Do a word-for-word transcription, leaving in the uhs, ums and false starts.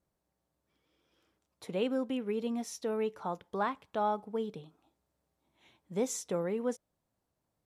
Today we'll be reading a story called Black Dog Waiting. This story was